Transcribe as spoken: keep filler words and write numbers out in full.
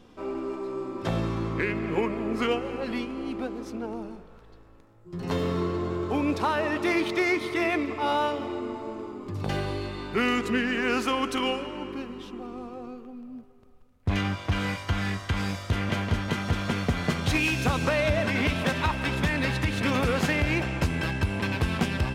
In unserer Liebesnacht und halt ich dich im Arm, wird mir so tropisch warm. Cheetah Baby, ich werd ab, wenn ich dich nur seh.